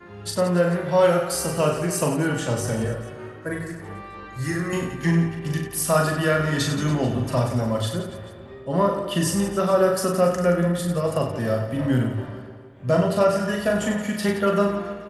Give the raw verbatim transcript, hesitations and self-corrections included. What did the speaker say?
İşten derdim hala kısa tatili savunuyorum şahsen ya. Hani yirmi gün gidip sadece bir yerde yaşadığım oldu tatil amaçlı. Ama kesinlikle hala kısa tatiller benim için daha tatlı ya. Bilmiyorum. Ben o tatildeyken çünkü tekrardan